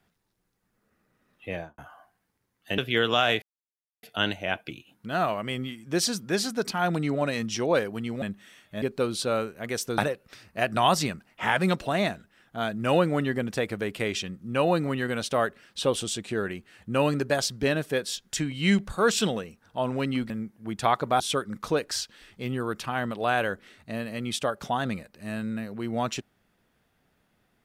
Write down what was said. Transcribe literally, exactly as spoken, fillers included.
Yeah. End of your life unhappy. No, I mean, this is this is the time when you want to enjoy it, when you want to get those, uh, I guess, those ad, ad nauseum, having a plan. Uh, knowing when you're going to take a vacation, knowing when you're going to start Social Security, knowing the best benefits to you personally on when you can. We talk about certain clicks in your retirement ladder, and, and you start climbing it. And we want you